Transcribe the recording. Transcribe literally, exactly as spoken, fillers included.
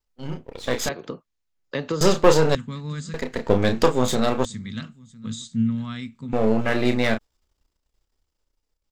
Ujú, exacto. Entonces, pues en el juego ese que te comento funciona algo similar. Pues no hay como una línea